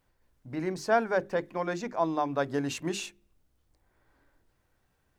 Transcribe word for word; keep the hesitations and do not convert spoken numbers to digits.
bilimsel ve teknolojik anlamda gelişmiş,